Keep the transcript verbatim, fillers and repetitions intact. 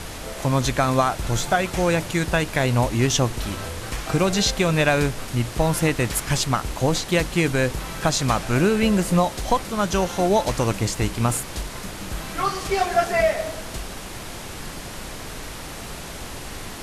この時間は都市対抗野球大会の優勝旗黒字式を狙う日本製鉄鹿島公式野球部鹿島ブルーウィングスのホットな情報をお届けしていきます。黒字式を目指して